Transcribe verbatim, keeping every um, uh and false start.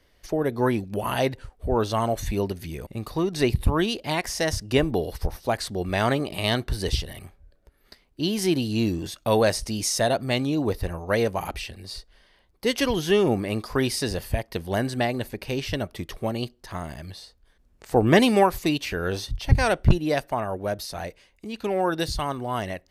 four degree wide horizontal field of view. Includes a three axis gimbal for flexible mounting and positioning. Easy to use O S D setup menu with an array of options. Digital zoom increases effective lens magnification up to twenty times. For many more features, check out a P D F on our website, and you can order this online at